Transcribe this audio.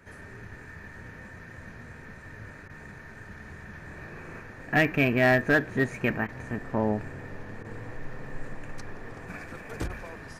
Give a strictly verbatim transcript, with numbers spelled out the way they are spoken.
Okay guys, let's just get back to the call. After putting up all this